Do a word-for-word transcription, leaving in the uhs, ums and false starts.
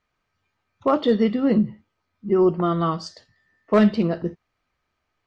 "What are they doing?" the old man asked, pointing at the